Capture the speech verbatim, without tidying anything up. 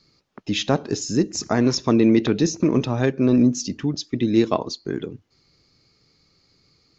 Die Stadt ist Sitz eines von den Methodisten unterhaltenen Instituts für die Lehrerausbildung.